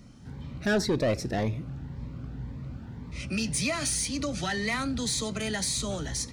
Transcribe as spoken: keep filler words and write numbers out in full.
How's your day today? Mi día ha sido volando sobre las olas.